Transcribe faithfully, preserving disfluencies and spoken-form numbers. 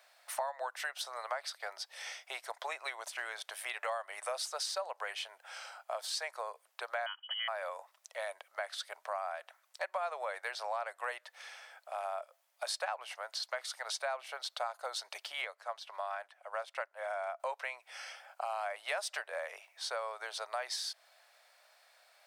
far more troops than the Mexicans, he completely withdrew his defeated army, thus the celebration of Cinco de Mayo and Mexican pride. And by the way, there's a lot of great uh, establishments, Mexican establishments. Tacos and Tequila comes to mind, a restaurant uh, opening uh, yesterday, so there's a nice